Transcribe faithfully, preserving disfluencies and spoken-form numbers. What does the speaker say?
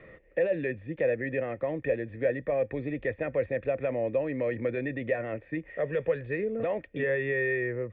Elle, elle l'a dit qu'elle avait eu des rencontres, puis elle a dit, allez poser les questions à Paul Saint-Pierre Plamondon. Il m'a, il m'a donné des garanties. Elle voulait pas le dire, là. Donc, il, il, il